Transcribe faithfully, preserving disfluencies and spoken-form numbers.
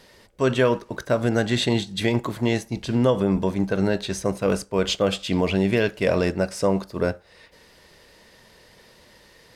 Podział oktawy na dziesięć dźwięków nie jest niczym nowym, bo w internecie są całe społeczności, może niewielkie, ale jednak są, które